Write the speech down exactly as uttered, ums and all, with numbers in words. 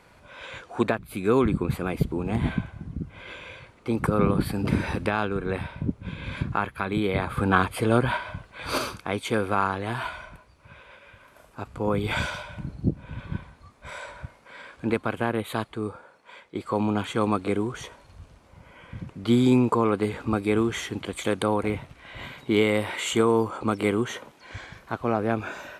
Hudat Țigăului, cum se mai spune, dincolo sunt dealurile Arcaliei a Fânaților, aici e valea, apoi în depărtare satul e comuna și o Măgheruș, dincolo de Măgheruș, între cele două e și o Măgheruș, acolo aveam